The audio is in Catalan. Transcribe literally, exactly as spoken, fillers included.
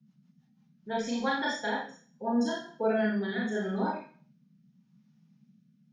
Dels cinquanta estats, onze foren anomenats en honor